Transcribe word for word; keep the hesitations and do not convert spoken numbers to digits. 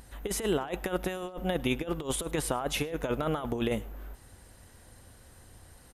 इसे लाइक करते हुए अपने दीगर दोस्तों के साथ शेयर करना ना भूलें।